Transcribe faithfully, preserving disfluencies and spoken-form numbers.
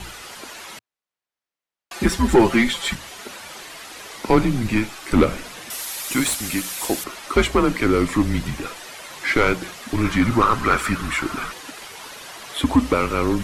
اسم واقعیش چی؟ پالی میگه کلای. جویس میگه خب کاش منم کلایف رو میدیدم، شاید اون و جری با هم رفیق میشدن. سکوت برقرار